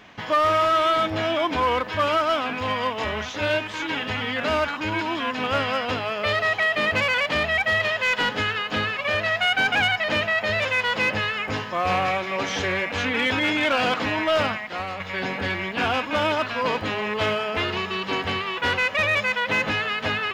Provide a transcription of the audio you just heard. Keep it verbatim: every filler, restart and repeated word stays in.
Πάνω μωρ πάνω σε ψηλή ραχούλα, πάνω σε ψηλή ραχούλα κάθεται μια βλαχοπούλα.